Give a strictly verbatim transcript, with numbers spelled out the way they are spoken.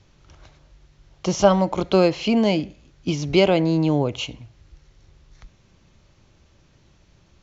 ты самый крутой афина и сбер они не очень